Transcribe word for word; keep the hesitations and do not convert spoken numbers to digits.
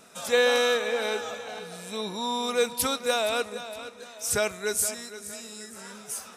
ظهور تو در سر رسید نیست.